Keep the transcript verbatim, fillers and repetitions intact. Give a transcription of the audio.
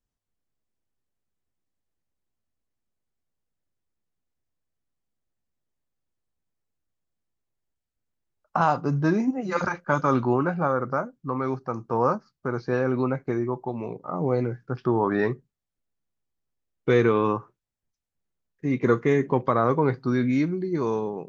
Ah, de de Disney yo rescato algunas, la verdad. No me gustan todas, pero sí hay algunas que digo como, ah, bueno, esto estuvo bien. Pero sí, creo que comparado con Estudio Ghibli o,